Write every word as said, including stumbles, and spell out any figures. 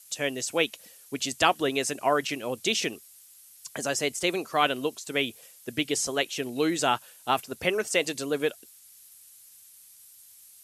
turn this week, which is doubling as an Origin audition. As I said, Stephen Crichton looks to be the biggest selection loser after the Penrith Centre delivered